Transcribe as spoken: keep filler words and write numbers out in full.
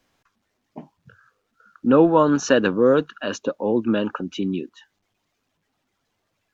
No one said a word as the old man continued.